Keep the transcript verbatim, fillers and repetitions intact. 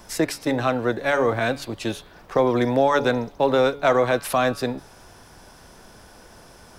sixteen hundred arrowheads, which is probably more than all the arrowhead finds in